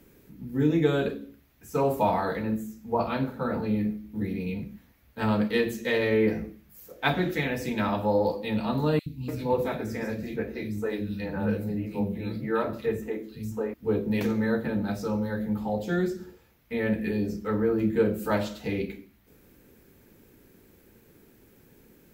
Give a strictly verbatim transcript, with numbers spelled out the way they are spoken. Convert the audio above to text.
really good so far, and it's what I'm currently reading. Um, it's a epic fantasy novel, and unlike well, it's not the fantasy that takes place in a medieval Europe, it takes place with Native American and Mesoamerican cultures, and is a really good fresh take